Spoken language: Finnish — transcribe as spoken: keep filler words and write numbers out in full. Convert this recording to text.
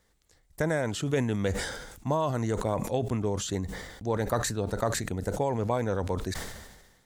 Tänään syvennymme maahan, joka Open Doorsin vuoden kaksituhattakaksikymmentäkolme Vaino-raportissa